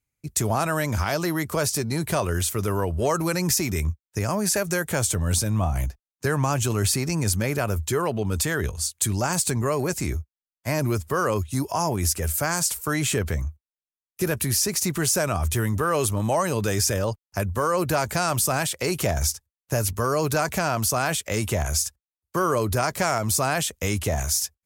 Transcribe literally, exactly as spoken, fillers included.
to honoring highly requested new colors for their award-winning seating, they always have their customers in mind. Their modular seating is made out of durable materials to last and grow with you. And with Burrow, you always get fast, free shipping. Get up to sixty percent off during Burrow's Memorial Day sale at burrow.com slash ACAST. That's burrow.com slash ACAST. burrow.com slash ACAST.